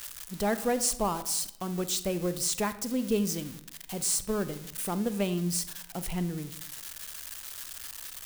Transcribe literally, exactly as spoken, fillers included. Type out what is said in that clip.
The dark red spots on which they were distractedly gazing had spurted from the veins of Henry.